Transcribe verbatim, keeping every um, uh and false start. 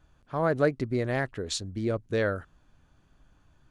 How I'd like to be an actress and be up there.